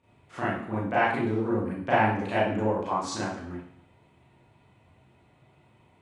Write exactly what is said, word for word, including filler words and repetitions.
Frank went back into the room and banged the cabin door upon snapping me.